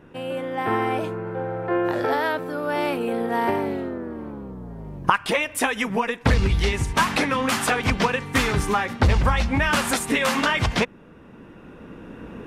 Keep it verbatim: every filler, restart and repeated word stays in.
I can't tell you what it really is, I can only tell you what it feels like. And right now it's a steel knife.